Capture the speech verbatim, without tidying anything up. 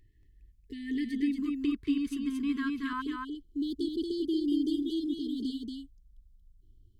College दी मोटी fees देने दा ख्याल मैं ते उं'दे दी निंदन करा दा।